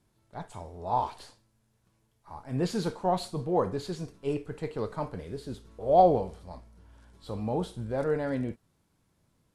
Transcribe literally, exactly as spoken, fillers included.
That's a lot. Uh, and this is across the board. This isn't a particular company. This is all of them. So most veterinary nutrition